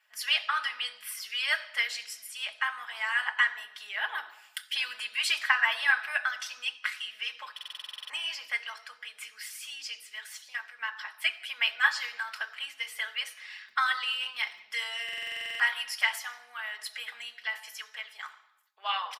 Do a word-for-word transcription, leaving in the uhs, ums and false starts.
En deux mille dix-huit, j'ai étudié à Montréal à McGill. Puis au début, j'ai travaillé un peu en clinique privée pour quelques années. J'ai fait de l'orthopédie aussi, j'ai diversifié un peu ma pratique. Puis maintenant, j'ai une entreprise de services en ligne de la rééducation euh, du périnée puis la physio-pelvienne. Wow!